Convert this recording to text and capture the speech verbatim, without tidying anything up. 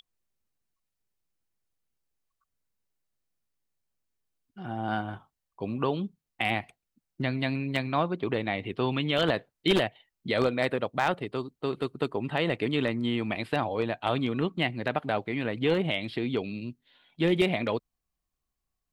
À, cũng đúng. À, nhân nhân nhân nói với chủ đề này thì tôi mới nhớ là, ý là dạo gần đây tôi đọc báo thì tôi tôi tôi tôi cũng thấy là kiểu như là nhiều mạng xã hội là ở nhiều nước nha, người ta bắt đầu kiểu như là giới hạn sử dụng, giới giới hạn độ